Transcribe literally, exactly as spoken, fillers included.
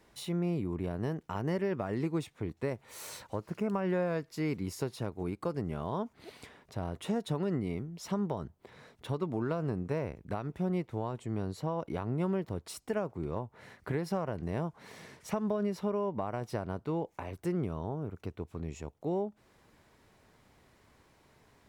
열심히 요리하는 아내를 말리고 싶을 때 어떻게 말려야 할지 리서치하고 있거든요. 자, 최정은님 삼 번. 저도 몰랐는데 남편이 도와주면서 양념을 더 치더라고요. 그래서 알았네요. 삼 번이 서로 말하지 않아도 알듯요. 이렇게 또 보내주셨고,